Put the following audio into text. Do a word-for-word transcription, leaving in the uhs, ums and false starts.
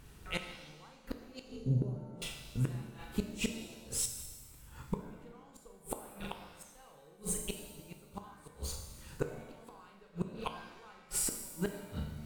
and likely one that He chose. But we can also find ourselves in these apostles. That we can find that we are like some of them.